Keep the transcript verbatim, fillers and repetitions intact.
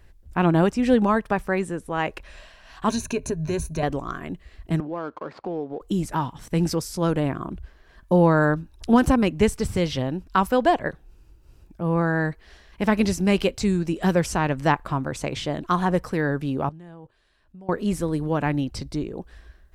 I don't know. It's usually marked by phrases like, I'll just get to this deadline and work or school will ease off. Things will slow down. Or once I make this decision, I'll feel better. Or if I can just make it to the other side of that conversation, I'll have a clearer view. I'll know more easily what I need to do.